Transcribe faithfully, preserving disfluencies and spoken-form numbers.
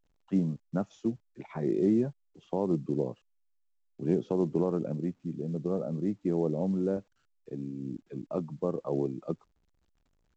قيمة نفسه الحقيقية قصاد الدولار. وليه قصاد الدولار الأمريكي؟ لأن الدولار الأمريكي هو العملة الأكبر أو الأكبر